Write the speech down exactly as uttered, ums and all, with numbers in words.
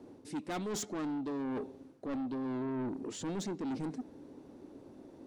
identificamos cuando, cuando somos inteligentes?